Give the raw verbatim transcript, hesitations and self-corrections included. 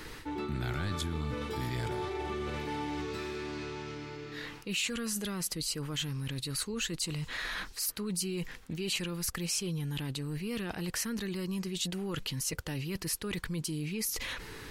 на радио «Вера». Еще раз здравствуйте, уважаемые радиослушатели. В студии «Вечера воскресенья» на радио «Вера» Александр Леонидович Дворкин, сектовед, историк-медиевист.